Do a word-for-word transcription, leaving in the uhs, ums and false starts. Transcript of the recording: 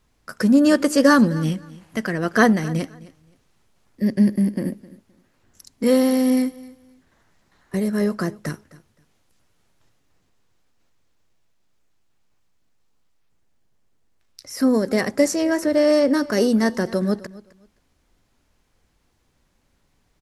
国によって違うもんね。だからわかんないね。うんうんうんうん。で、あれは良かった。そうで、私がそれなんかいいなだと思った